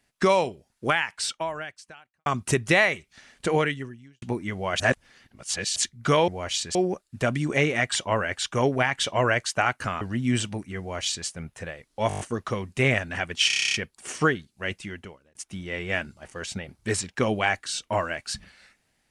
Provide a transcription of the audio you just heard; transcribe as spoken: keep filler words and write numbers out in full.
Go wax R X dot com today to order your reusable ear wash. That says Go Wash System. W A X R X. Go wax R X dot com. Reusable ear wash system today. Offer code Dan to have it shipped free right to your door. That's D A N, my first name. Visit Go Wax R X.